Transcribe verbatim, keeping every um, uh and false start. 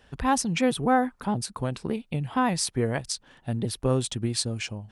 The passengers were, consequently, in high spirits and disposed to be social.